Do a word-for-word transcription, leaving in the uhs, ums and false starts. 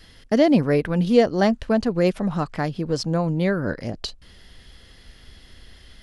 At any rate, when he at length went away from Hawkeye, he was no nearer it.